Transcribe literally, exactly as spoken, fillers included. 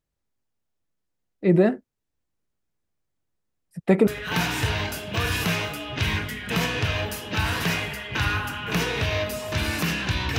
ايه ده؟ تتاكل؟